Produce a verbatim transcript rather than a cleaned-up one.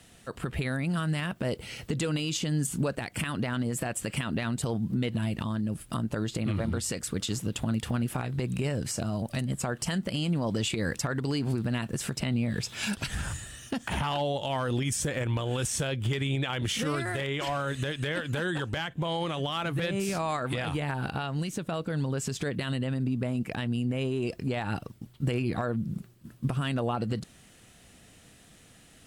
preparing on that, but the donations, what that countdown is, that's the countdown till midnight on on Thursday, November sixth, which is the twenty twenty-five Big Give. So, and it's our tenth annual this year. It's hard to believe we've been at this for ten years. How are Lisa and Melissa getting? I'm sure they're, they are. They're, they're they're your backbone. A lot of it. They are. Yeah. yeah. Um, Lisa Felker and Melissa Stritt down at M and B Bank. I mean, they yeah they are behind a lot of the